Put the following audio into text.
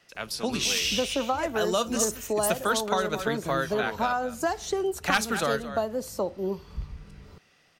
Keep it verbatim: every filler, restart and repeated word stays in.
Absolutely. The survivors. I love this. It's the first part of a three-part backup. Possessions Casper's art by the Sultan.